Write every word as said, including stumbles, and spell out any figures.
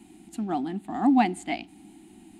to roll in for our Wednesday.